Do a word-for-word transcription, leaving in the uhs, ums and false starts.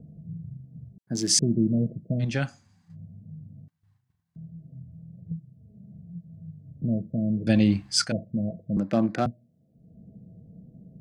as a C D motor changer. No signs of any scuff marks on the bumper.